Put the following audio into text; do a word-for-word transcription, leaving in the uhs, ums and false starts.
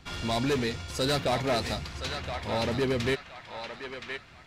मामले में सजा काट रहा था और अभी अभी अपडेट और अभी अभी अपडेट